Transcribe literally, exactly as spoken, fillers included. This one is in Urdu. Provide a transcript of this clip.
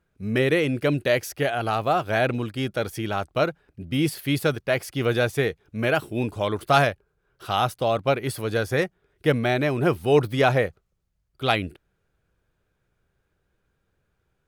میرے انکم ٹیکس کے علاوہ غیر ملکی ترسیلات پر بیس فیصد ٹیکس کی وجہ سے میرا خون کھول اٹھتا ہے، خاص طور پر اس وجہ سے کہ میں نے انہیں ووٹ دیا ہے۔ (کلائنٹ)